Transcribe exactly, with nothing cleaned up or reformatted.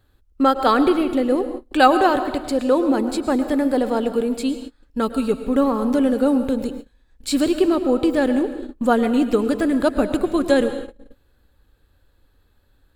మా కాండిడేట్లలో క్లౌడ్ ఆర్కిటెక్చర్లో మంచి పనితనం గల వాళ్ళ గురించి నాకు ఎప్పుడూ ఆందోళనగా ఉంటుంది. చివరికి మా పోటీదారులు వాళ్ళని దొంగతనంగా పట్టుకుపోతారు.